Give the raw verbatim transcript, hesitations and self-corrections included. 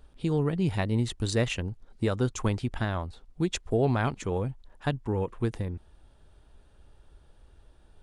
He already had in his possession the other twenty pounds, which poor Mountjoy had brought with him.